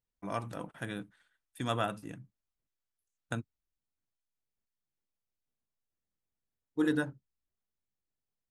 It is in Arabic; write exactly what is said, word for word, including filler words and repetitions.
الأرض أو حاجة فيما بعد يعني. فأنت كل ده